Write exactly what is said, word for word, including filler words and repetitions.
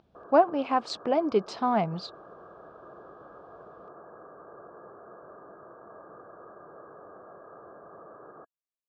Won't we have splendid times?